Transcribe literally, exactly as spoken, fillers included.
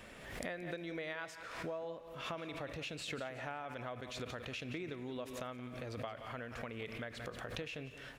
And then you may ask, well, how many partitions should I have and how big should the partition be? The rule of thumb is about one hundred twenty-eight megs per partition.